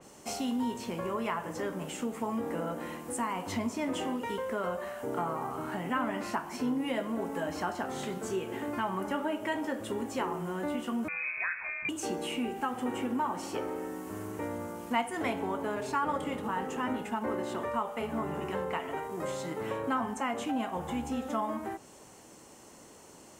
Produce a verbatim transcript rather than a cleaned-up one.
细腻且优雅的这个美术风格，再呈现出一个呃很让人赏心悦目的小小世界。那我们就会跟着主角呢，剧中一起去到处去冒险。来自美国的沙漏剧团《穿你穿过的手套》背后有一个很感人的故事。那我们在去年偶剧季中